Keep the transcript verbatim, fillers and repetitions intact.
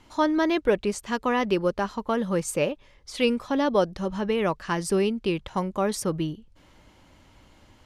সসন্মানে প্ৰতিষ্ঠা কৰা দেৱতাসকল হৈছে শৃংখলাবদ্ধভাৱে ৰখা জৈন তীৰ্থংকৰ ছবি।